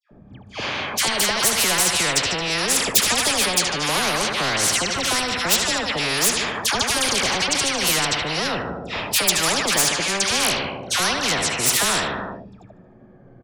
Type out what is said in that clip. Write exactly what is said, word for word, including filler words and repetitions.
Find out what you like to obtain. Check in again tomorrow for a simplified version of the news, uploaded every day in the afternoon. Enjoy the rest of your day. I'm Nancy Sun.